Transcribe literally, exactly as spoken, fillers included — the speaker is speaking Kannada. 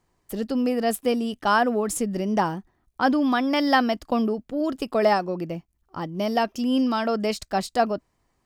ಹಸ್ರು ತುಂಬಿದ್ ರಸ್ತೆಲಿ ಕಾರ್ ಓಡ್ಸಿದ್ರಿಂದ ಅದು ಮಣ್ಣೆಲ್ಲ ಮೆತ್ಕೊಂಡು ಪೂರ್ತಿ ಕೊಳೆ ಆಗೋಗಿದೆ. ಅದ್ನೆಲ್ಲ ಕ್ಲೀನ್ ಮಾಡೋದೆಷ್ಟ್ ಕಷ್ಟ ಗೊತ್ತಾ?